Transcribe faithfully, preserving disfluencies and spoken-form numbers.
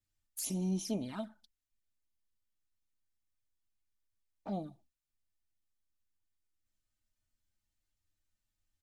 진심이야? 어.